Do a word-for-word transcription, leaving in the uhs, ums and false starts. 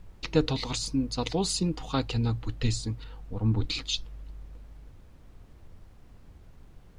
тэй тулгарсан залуусын тухай киног бүтээсэн уран бүтээлч.